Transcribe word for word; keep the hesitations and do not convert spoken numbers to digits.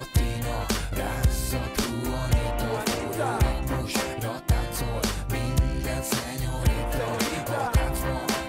Tina, rázza Juanita, folyó ritmusra táncol minden szenyorita. A tánc ma